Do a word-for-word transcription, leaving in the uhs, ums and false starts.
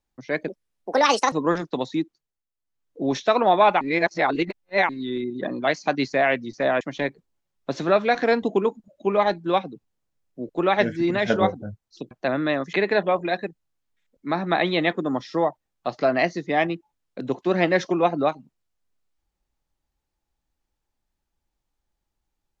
مشاكل، وكل واحد يشتغل في بروجكت بسيط، واشتغلوا مع بعض على على يعني يعني اللي عايز حد يساعد يساعد، مش مشاكل. بس في الاول وفي الاخر انتوا كلكم كل واحد لوحده، وكل هي واحد فكره يناقش حلوه لوحده. فعلا. تمام، ما فيش كده كده في الاول وفي الاخر. مهما ايا يكن المشروع، اصلا انا اسف يعني، الدكتور هيناقش كل واحد لوحده.